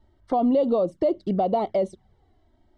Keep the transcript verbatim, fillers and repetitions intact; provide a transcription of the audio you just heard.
From Lagos, take Ibadan Express.